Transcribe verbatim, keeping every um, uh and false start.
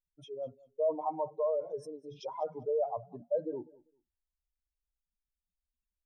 شباب طاهر محمد طاهر، حسين الشحات، وجاي عبد القادر